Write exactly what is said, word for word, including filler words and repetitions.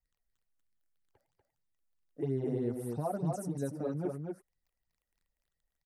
e, Farming Simulator